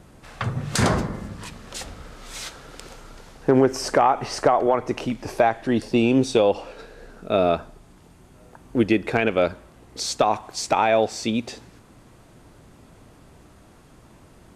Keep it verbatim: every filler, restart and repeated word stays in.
And with Scott, Scott wanted to keep the factory theme, so uh, we did kind of a stock style seat.